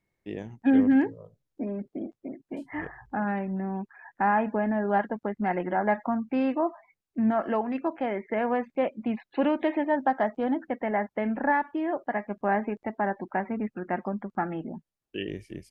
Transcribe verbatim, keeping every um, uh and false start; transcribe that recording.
Bien, peor que Ujú. ahora. Sí, sí, sí, sí. Ya. Ay, no. Ay, bueno, Eduardo, pues me alegró hablar contigo. No, lo único que deseo es que disfrutes esas vacaciones, que te las den rápido para que puedas irte para tu casa y disfrutar con tu familia. Sí, sí,